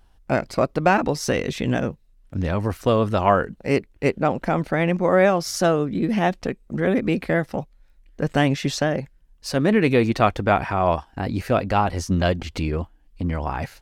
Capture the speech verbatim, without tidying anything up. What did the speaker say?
That's what the Bible says, you know. The overflow of the heart. It it don't come from anywhere else, so you have to really be careful the things you say. So a minute ago, you talked about how uh, you feel like God has nudged you in your life.